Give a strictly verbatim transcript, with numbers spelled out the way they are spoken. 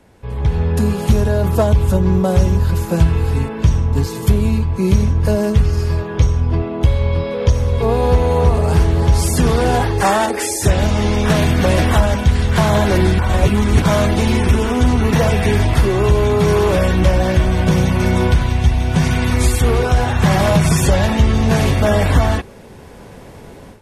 Die Here wat vir my geveg het, dis wie hy is. Oh, so ek sing met my hart, halleluja, aan die roer die koning. So ek sing met my hart.